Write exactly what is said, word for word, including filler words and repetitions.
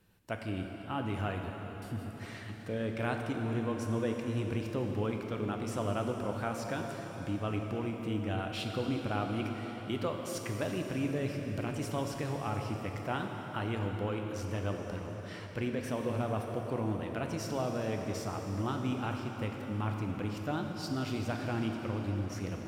Taký Adi-Hajde. To je krátky úryvok z novej knihy Brichtov boj, ktorú napísal Rado Procházka, bývalý politik a šikovný právnik. Je to skvelý príbeh bratislavského architekta a jeho boj s developerom. Príbeh sa odohráva v pokorovnej Bratislave, kde sa mladý architekt Martin Brichta snaží zachrániť rodinnú firmu.